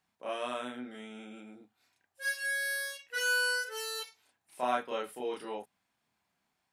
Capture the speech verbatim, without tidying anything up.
by me. Five below, four draw.